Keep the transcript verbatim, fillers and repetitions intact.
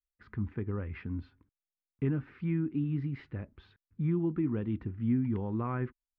configurations. In a few easy steps, you will be ready to view your live